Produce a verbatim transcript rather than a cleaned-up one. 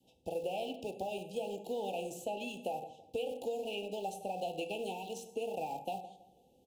Predelpe poi via ancora in salita percorrendo la strada degagnale sterrata